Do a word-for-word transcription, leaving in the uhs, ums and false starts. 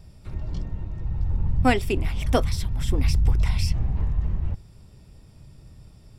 Al final, todas somos unas putas.